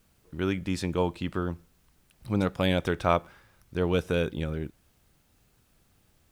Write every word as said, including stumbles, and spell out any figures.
really decent goalkeeper. When they're playing at their top, they're with it. You know, they're